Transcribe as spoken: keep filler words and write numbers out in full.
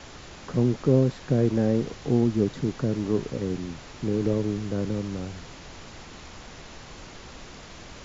Concours cái này ô yo chukan ro en no long danon man